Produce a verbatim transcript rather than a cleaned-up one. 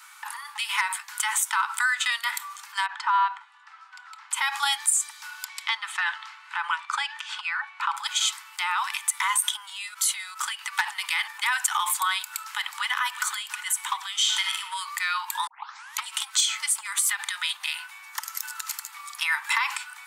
They have desktop version, laptop, tablets, and a phone. But I'm going to click here, publish. Now it's asking you to click the button again. Now it's offline, but when I click this publish, then it will go on. You can choose your subdomain name. Aaron Peck.